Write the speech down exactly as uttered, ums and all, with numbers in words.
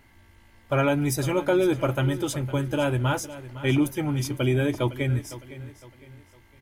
Para la administración local del departamento se encuentra, además, la Ilustre Municipalidad de Cauquenes.